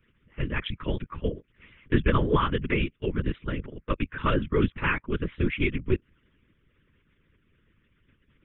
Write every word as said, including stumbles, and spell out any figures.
has actually called a cult. There's been a lot of debate over this label, but because Rose Pak was associated with